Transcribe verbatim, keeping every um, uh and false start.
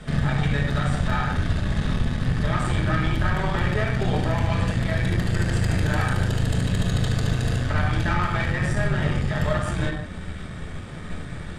aqui dentro da cidade. Então assim, para mim tá no momento é boa, o propósito que é para mim tá uma meta excelente. Agora sim, né?